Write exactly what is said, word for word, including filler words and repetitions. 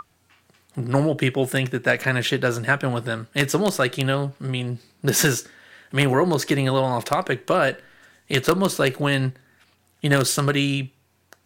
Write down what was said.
normal people think that that kind of shit doesn't happen with them. It's almost like, you know, I mean, this is, I mean, we're almost getting a little off topic, but it's almost like when, you know, somebody